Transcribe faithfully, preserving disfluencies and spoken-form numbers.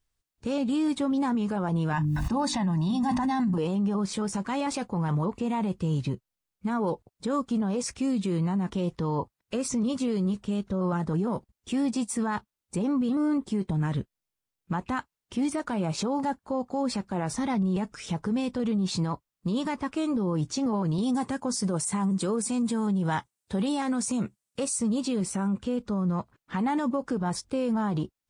停留所南側には、同社の新潟南部営業所酒屋車庫が設けられている。なお、上記の エスきゅうじゅうなな 系統、エスにじゅうに 系統は土曜、休日は全便運休となる。また、旧酒屋小学校校舎からさらに約ひゃくメートル西の新潟県道いち号新潟小須戸三条線上には、鳥屋の線 エスにじゅうさん 系統の花の牧バス停があり、